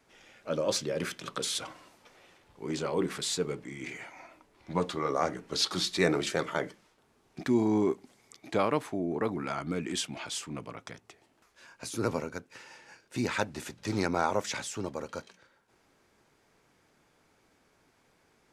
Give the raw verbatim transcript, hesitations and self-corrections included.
أنا أصلي عرفت القصة، وإذا عرف السبب إيه بطل العجب. بس قصتي أنا مش فاهم حاجة. أنتوا تعرفوا رجل أعمال اسمه حسونة بركات؟ حسونة بركات؟ في حد في الدنيا ما يعرفش حسونة بركات؟